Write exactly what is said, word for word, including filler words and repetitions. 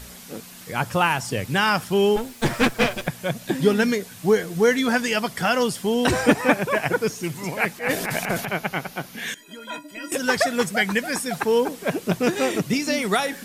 A classic. Nah, fool. Yo, let me. Where Where do you have the avocados, fool? At the supermarket. Yo, your kale selection looks magnificent, fool. These ain't right.